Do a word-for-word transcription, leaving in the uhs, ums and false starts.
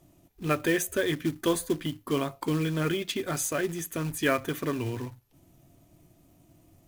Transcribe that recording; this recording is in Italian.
La testa è piuttosto piccola, con le narici assai distanziate fra loro.